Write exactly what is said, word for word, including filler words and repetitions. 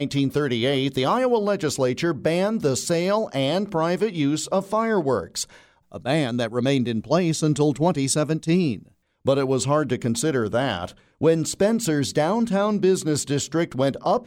nineteen thirty-eight, the Iowa legislature banned the sale and private use of fireworks, a ban that remained in place until twenty seventeen. But it was hard to consider that when Spencer's downtown business district went up